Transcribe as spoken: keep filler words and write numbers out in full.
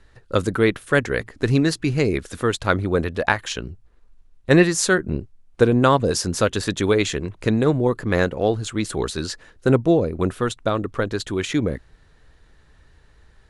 of the great Frederick that he misbehaved the first time he went into action, and it is certain that a novice in such a situation can no more command all his resources than a boy when first bound apprentice to a shoemaker.